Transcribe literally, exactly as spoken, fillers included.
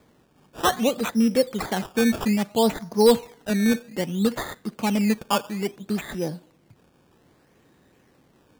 Hard work is needed to sustain Singapore's growth amid the mixed economic outlook this year.